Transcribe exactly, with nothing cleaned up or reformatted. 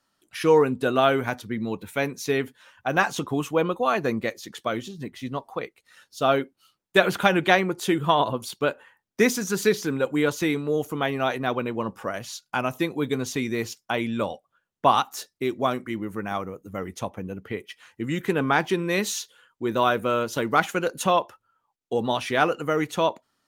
Shaw and Dalot had to be more defensive. And that's, of course, where Maguire then gets exposed, isn't it? Because he's not quick. So that was kind of game of two halves. But this is the system that we are seeing more from Man United now when they want to press. And I think we're going to see this a lot. But it won't be with Ronaldo at the very top end of the pitch. If you can imagine this with either, say, Rashford at the top or Martial at the very top,